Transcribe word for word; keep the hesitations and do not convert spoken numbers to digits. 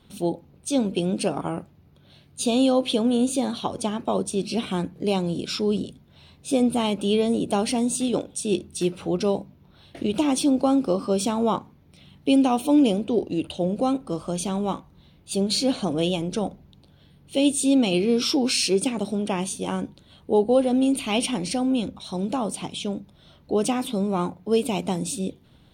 夫，敬禀者儿。前由平民县郝家报记之函，量已疏矣。现在敌人已到山西永济及蒲州，与大庆关隔河相望，并到丰陵渡与潼关隔河相望，形势很为严重。飞机每日数十架的轰炸西安，我国人民财产生命横道踩凶，国家存亡危在旦夕。